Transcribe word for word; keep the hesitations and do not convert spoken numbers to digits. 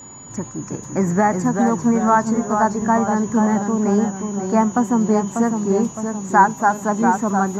इस बैठक में उप निर्वाचन पदाधिकारी रंतु महतो ने कैंपस अम्बेडकर के साथ साथ सभी संबंधित